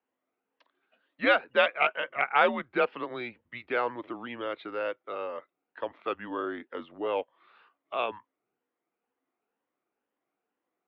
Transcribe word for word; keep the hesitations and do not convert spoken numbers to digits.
Yeah, that I, I, I would definitely be down with the rematch of that uh, come February as well. Um,